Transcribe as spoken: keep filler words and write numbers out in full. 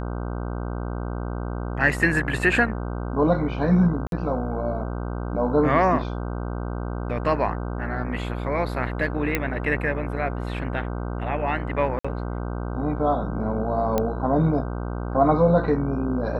عايز تنزل بلاي ستيشن؟ بقول لك مش هينزل من البيت لو لو جاب البلاي اه، ستيشن. ده طبعا انا مش خلاص هحتاجه ليه، ما انا كده كده بنزل العب بلاي ستيشن تحت، العبه عندي بقى وخلاص. مم، فعلا. هو وكمان كمان عايز اقول لك ان